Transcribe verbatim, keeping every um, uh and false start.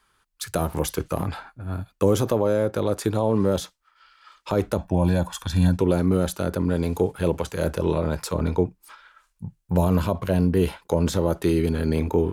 sitä arvostetaan. Toisaalta voi ajatella, että siinä on myös haittapuolia, koska siihen tulee myös tämä tämmöinen niin kuin helposti ajatellaan, että se on niin kuin vanha brändi, konservatiivinen, niin kuin